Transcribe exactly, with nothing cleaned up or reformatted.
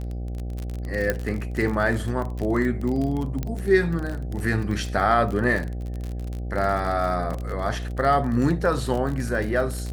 é, tem que ter mais um apoio do, do governo, né? Governo do estado, né? Pra, eu acho que para muitas O N Gs aí, as,